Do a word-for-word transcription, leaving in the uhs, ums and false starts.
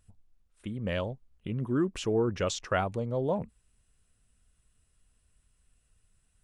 female, in groups or just traveling alone.